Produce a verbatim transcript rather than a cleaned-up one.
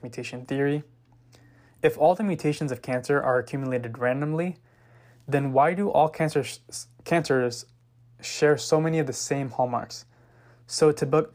Mutation theory. If all the mutations of cancer are accumulated randomly, then why do all cancers, cancers share so many of the same hallmarks? So to,